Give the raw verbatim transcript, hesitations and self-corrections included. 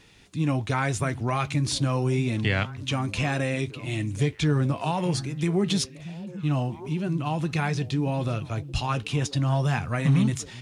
you know, guys like Rockin' Snowy and yeah. John Caddick and Victor and the, all those, they were just, you know, even all the guys that do all the like podcast and all that, right? Mm-hmm. I mean, it's